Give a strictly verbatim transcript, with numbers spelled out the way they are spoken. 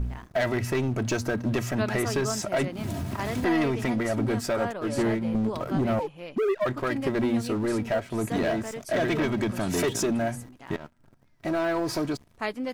everything, but just at different paces. I really think we have a good setup for doing, you know, hardcore activities or really casual activities. Yeah, I think we have a good foundation. Fits in there. Yeah. And I also just